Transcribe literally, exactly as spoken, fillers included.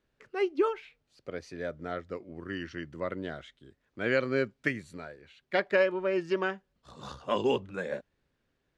найдешь? Спросили однажды у рыжей дворняжки. Наверное, ты знаешь, какая бывает зима? Холодная.